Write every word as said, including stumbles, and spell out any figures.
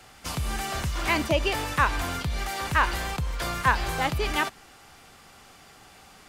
And take it up, up, up. That's it. Now